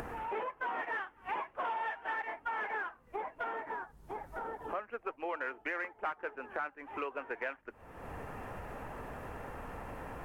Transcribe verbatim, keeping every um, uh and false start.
Hundreds of mourners bearing placards and chanting slogans against the